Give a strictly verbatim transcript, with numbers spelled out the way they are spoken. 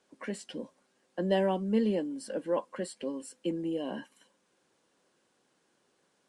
crystal, and there are millions of rock crystals in the earth.